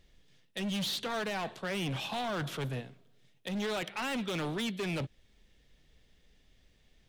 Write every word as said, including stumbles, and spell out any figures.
And you start out praying hard for them. And you're like, I'm going to read them the